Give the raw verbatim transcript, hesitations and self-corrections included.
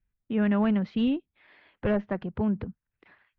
Y uno, bueno, sí, pero ¿hasta qué punto?